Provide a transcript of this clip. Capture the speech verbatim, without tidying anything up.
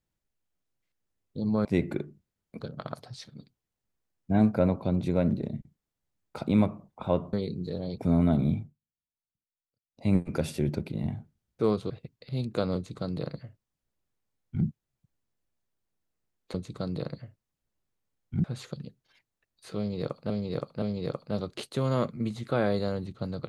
今テイク。かな、確かに。なんかの感じがいいんでね。か今、変わっ、いいんじゃないか。この何変化してるときね。そうそう、へ変化の時間だよね。んの時間だよね。ん確かに。そういう意味では、そういう意味では、そういう意味では、なんか貴重な短い間の時間だか